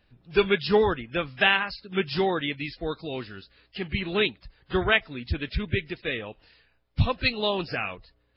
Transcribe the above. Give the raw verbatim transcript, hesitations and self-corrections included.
the majority, the vast majority of these foreclosures can be linked directly to the Too Big to Fail pumping loans out